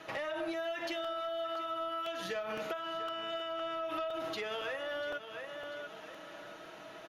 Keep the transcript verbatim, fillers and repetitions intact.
Em nhớ cho rằng ta vẫn chờ em.